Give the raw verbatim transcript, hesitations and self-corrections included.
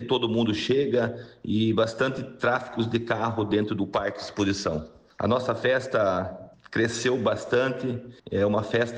Todo mundo chega e bastante tráfego de carro dentro do Parque de Exposição. A nossa festa cresceu bastante, é uma festa